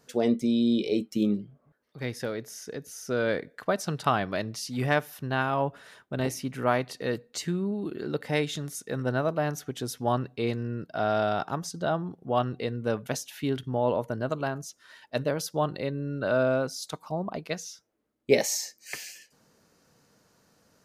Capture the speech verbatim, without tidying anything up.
twenty eighteen. Okay, so it's it's uh, quite some time, and you have now, when I see it right, uh, two locations in the Netherlands, which is one in uh, Amsterdam, one in the Westfield Mall of the Netherlands, and there's one in uh, Stockholm, I guess. Yes.